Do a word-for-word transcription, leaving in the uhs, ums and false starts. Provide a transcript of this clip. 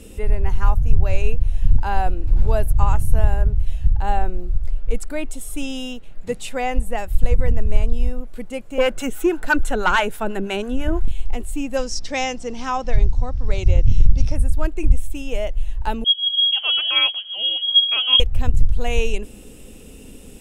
it in a healthy way um, was awesome. Um, it's great to see the trends that Flavor in the Menu predicted, to see them come to life on the menu and see those trends and how they're incorporated, because it's one thing to see it, um, it come to play and